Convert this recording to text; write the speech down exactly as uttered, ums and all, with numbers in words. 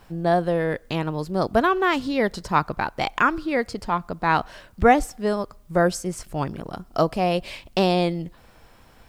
another animal's milk. But I'm not here to talk about that. I'm here to talk about breast milk versus formula, okay? And